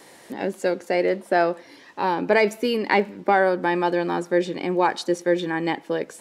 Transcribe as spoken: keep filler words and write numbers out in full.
I was so excited. So, um, but I've seen, I've borrowed my mother-in-law's version and watched this version on Netflix.